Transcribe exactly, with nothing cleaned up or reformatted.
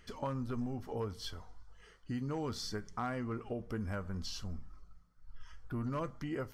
on the move also. He knows that I will open heaven soon. Do not be afraid.